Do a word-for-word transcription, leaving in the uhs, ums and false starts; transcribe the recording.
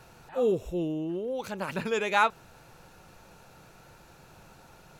โอ้โหขนาดนั้นเลยนะครับ